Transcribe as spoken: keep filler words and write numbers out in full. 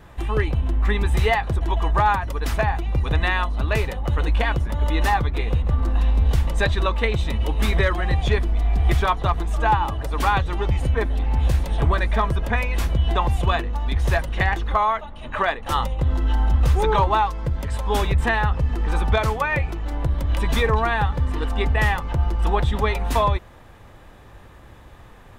Free. Cream is the app to book a ride with a tap. With a now, a later, a friendly captain, could be a navigator. Set your location, we'll be there in a jiffy. Get dropped off in style, cause the rides are really spiffy. And when it comes to paying, don't sweat it. We accept cash, card, and credit, huh? So go out, explore your town, cause there's a better way to get around. So let's get down. So what you waiting for?